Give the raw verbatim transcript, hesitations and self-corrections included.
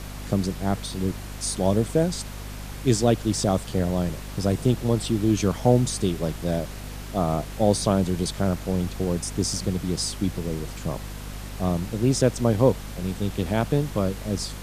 becomes an absolute slaughter fest, is likely South Carolina. Because I think once you lose your home state like that, uh, all signs are just kind of pointing towards this is going to be a sweep away with Trump. Um, at least that's my hope. Anything could happen, but as